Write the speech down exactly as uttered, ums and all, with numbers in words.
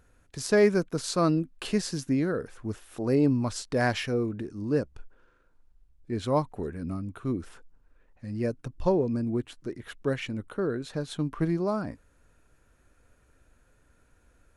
To say that the sun kisses the earth with flame-mustachioed lip is awkward and uncouth, and yet the poem in which the expression occurs has some pretty lines.